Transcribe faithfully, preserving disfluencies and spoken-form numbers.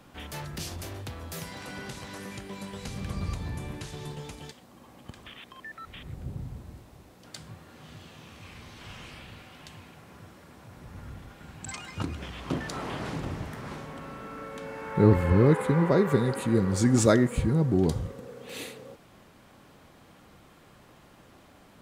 Eu vou aqui no vai e vem aqui, no zigue-zague aqui, na boa.